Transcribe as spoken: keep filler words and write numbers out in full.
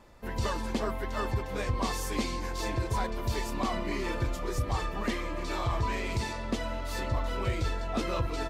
Earth, perfect earth to plant my seed. She the type to fix my meal and twist my green, you know what I mean? She my queen, I love her to